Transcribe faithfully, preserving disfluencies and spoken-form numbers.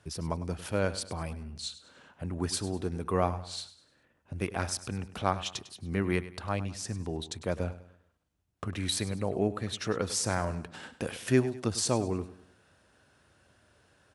is among the fir spines, and whistled in the grass, and the aspen clashed its myriad tiny cymbals together, producing an orchestra of sound that filled the soul.